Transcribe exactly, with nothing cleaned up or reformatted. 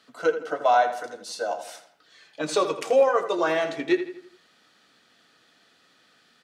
who couldn't provide for themselves. And so the poor of the land who did